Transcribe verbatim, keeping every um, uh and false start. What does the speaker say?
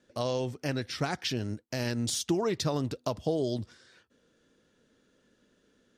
of an attraction and storytelling to uphold